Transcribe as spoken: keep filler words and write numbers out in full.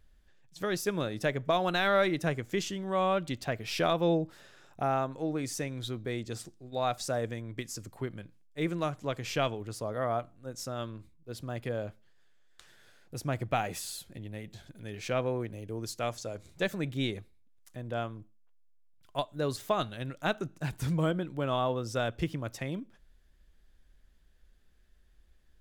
It's very similar. You take a bow and arrow, you take a fishing rod, you take a shovel. Um, all these things would be just life-saving bits of equipment. Even like like a shovel, just like, all right, let's um let's make a let's make a base, and you need you need a shovel, you need all this stuff. So definitely gear, and um, oh, that was fun. And at the at the moment when I was uh, picking my team.